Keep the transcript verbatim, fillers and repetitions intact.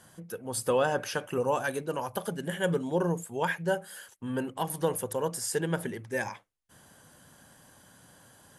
مستواها بشكل رائع جدا، واعتقد ان احنا بنمر في واحدة من افضل فترات السينما في الابداع.